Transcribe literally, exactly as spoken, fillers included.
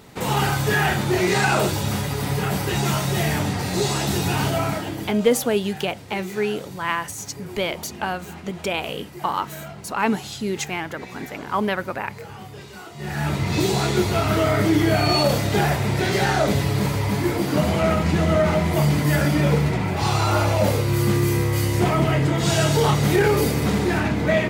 And this way you get every last bit of the day off. So I'm a huge fan of double cleansing. I'll never go back.